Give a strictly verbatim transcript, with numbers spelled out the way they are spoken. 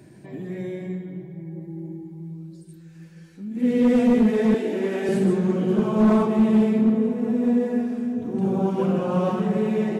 Domine,